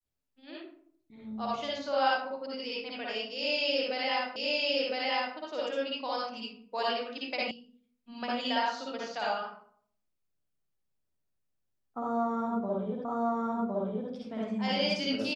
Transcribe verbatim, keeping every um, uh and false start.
Options तो आपको खुद ही देखने पड़ेंगे। पहले आप खुद सोचो कि कौन थी बॉलीवुड की पहली महिला सुपरस्टार। अरे जिनकी